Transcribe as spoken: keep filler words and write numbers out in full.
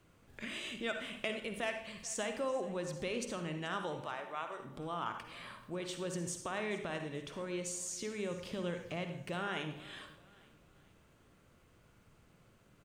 You know, and in fact, Psycho was based on a novel by Robert Bloch, which was inspired by the notorious serial killer Ed Gein,